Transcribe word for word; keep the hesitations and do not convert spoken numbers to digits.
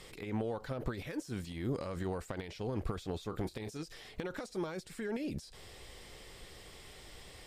a more comprehensive view of your financial and personal circumstances and are customized for your needs.